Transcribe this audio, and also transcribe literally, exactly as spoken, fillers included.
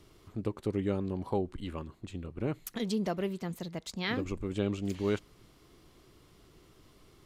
Doktor Joanną Hołb-Iwan. Dzień dobry. Dzień dobry, witam serdecznie. Dobrze powiedziałem, że nie było jeszcze